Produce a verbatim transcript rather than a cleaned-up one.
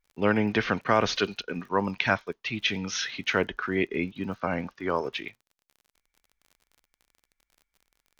Learning different Protestant and Roman Catholic teachings, he tried to create a unifying theology.